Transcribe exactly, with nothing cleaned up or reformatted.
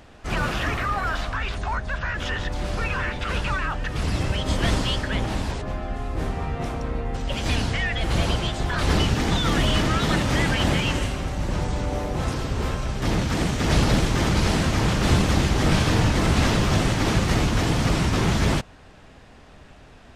He'll take her on the spaceport defenses! We gotta take him out! Reach the secret! It is imperative that he be stopped before he ruins everything!